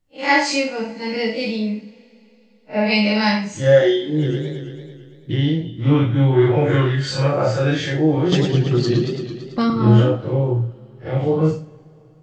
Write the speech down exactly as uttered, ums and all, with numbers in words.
e ativa na bilheteria pra vender mais. E aí, e do, do eu comprei o livro semana passada, ele chegou hoje, inclusive. Uhum. Eu já tô. É um pouco.